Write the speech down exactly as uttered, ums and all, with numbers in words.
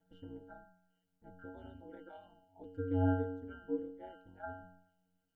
것입니다. 그분은 우리가 어떻게 해야 될지를 모르게 그냥